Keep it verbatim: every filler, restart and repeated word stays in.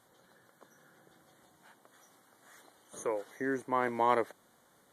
So here's my modification.